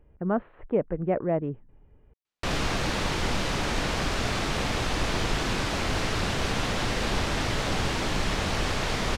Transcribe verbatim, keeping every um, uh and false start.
I must skip and get ready.